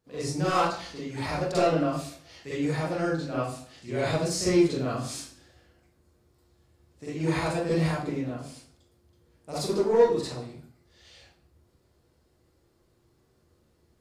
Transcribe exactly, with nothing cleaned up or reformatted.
is not that you haven't done enough, that you haven't earned enough, that you haven't saved enough, that you haven't been happy enough. That's what the world will tell you.